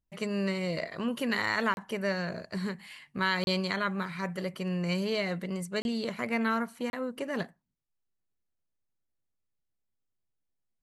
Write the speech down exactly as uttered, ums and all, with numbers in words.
لكن ممكن ألعب كده مع يعني ألعب مع حد، لكن هي بالنسبة لي حاجة أنا أعرف فيها أوي كده لا.